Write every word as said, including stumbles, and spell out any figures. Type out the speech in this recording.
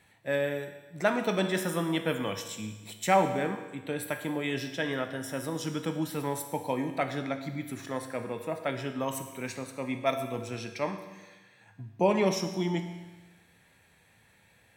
Dla mnie to będzie sezon niepewności. Chciałbym, i to jest takie moje życzenie na ten sezon, żeby to był sezon spokoju, także dla kibiców Śląska Wrocław, także dla osób, które Śląskowi bardzo dobrze życzą, bo nie oszukujmy,